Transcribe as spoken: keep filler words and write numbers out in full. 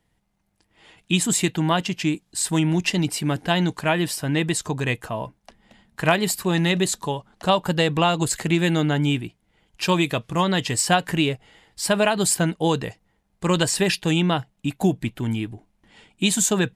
Isus je tumačeći svojim učenicima tajnu kraljevstva nebeskog rekao: kraljevstvo je nebesko kao kada je blago skriveno na njivi. Čovjek ga pronađe, sakrije, sav radostan ode, proda sve što ima i kupi tu njivu. Isusove